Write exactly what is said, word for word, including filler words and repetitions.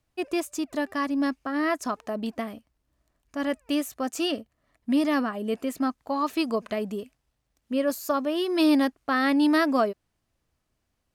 मैले त्यस चित्रकारीमा पाँच हप्ता बिताएँ तर त्यसपछि मेरा भाइले त्यसमा कफी घोप्ट्याइदिए। मेरो सबै मेहनत पानीमा गयो।